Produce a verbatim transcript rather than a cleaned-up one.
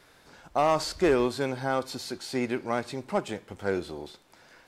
are skills in how to succeed at writing project proposals.